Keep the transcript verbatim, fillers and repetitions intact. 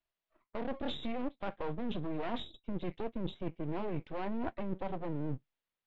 La repressió fa que alguns boiars fins i tot incitin a Lituània a intervenir.